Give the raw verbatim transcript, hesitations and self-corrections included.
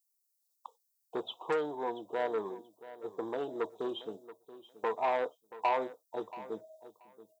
The Spring Room Gallery is the main location for art exhibits.